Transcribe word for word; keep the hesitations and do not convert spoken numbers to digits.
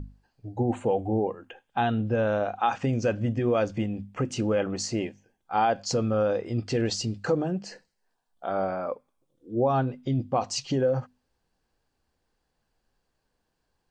Go for Gold. And uh, I think that video has been pretty well received. I had some uh, interesting comments. Uh, one in particular.